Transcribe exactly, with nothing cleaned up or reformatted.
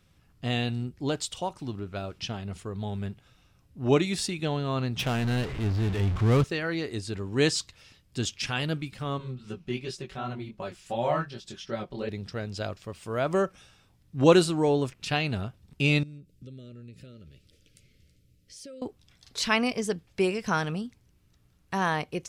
And let's talk a little bit about China for a moment. What do you see going on in China? Is it a growth area? Is it a risk? Does China become the biggest economy by far, just extrapolating trends out for forever? What is the role of China in the modern economy? So China is a big economy. Uh, it's